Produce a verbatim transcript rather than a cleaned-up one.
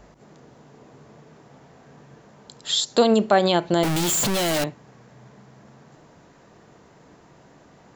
что непонятно объясняю